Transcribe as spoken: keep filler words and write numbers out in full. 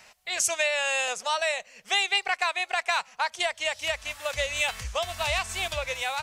Isso mesmo, Ale. Vem, vem pra cá, vem pra cá. Aqui, aqui, aqui, aqui, blogueirinha. Vamos lá, é assim, blogueirinha.